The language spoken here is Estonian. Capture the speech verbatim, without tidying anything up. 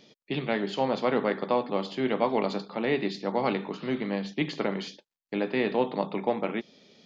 Film räägib Soomes varjupaika taotlevast Süüria pagulasest Khaledist ja kohalikust müügimehest Wikströmist, kelle teed ootamatule kombel risti.